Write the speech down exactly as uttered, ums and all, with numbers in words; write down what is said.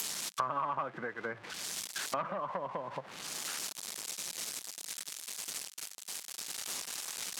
아 그래 그래.